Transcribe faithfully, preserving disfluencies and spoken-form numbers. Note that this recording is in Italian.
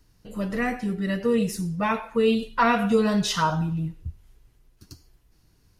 Quadrati operatori subacquei a-violanciabili.